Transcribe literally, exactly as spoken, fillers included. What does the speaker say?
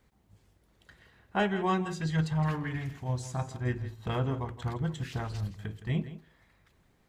Hi everyone, this is your tarot reading for Saturday the third of October two thousand fifteen.